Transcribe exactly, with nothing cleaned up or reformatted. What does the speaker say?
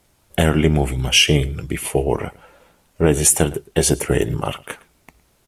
Early movie machine before registered as a trademark.